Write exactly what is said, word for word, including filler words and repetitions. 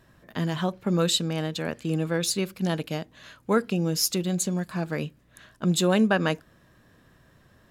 and a health promotion manager at the University of Connecticut, working with students in recovery. I'm joined by my